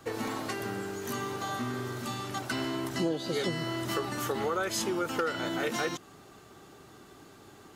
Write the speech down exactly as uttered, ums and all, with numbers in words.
Yeah, from, from what I see with her, I... I